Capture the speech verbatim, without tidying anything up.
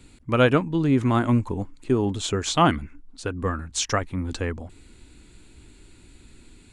"But I don't believe my uncle killed Sir Simon," said Bernard, striking the table.